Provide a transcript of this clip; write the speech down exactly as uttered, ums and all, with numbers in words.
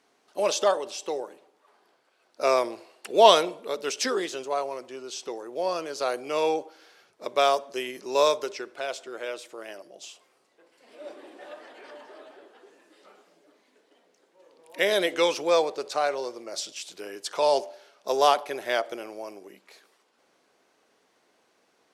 I want to start with a story. Um, one, uh, there's two reasons why I want to do this story. One is I know about the love that your pastor has for animals. And it goes well with the title of the message today. It's called A Lot Can Happen in One Week.